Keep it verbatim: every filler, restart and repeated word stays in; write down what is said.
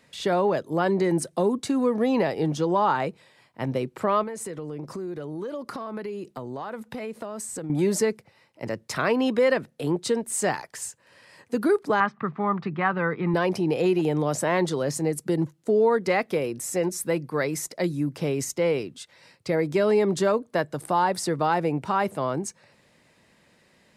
show at London's O two Arena in July, and they promise it'll include a little comedy, a lot of pathos, some music, and a tiny bit of ancient sex. The group last performed together in nineteen eighty in Los Angeles, and it's been four decades since they graced a U K stage. Terry Gilliam joked that the five surviving Pythons